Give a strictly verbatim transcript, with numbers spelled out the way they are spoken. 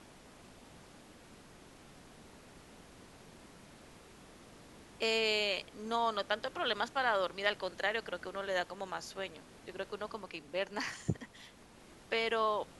Eh, no, no tanto problemas para dormir, al contrario, creo que uno le da como más sueño. Yo creo que uno como que inverna, pero